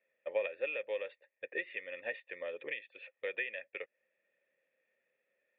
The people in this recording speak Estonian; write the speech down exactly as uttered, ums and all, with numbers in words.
Vale selle poolest, et esimene on hästi mõeldud unistus, aga teine büro...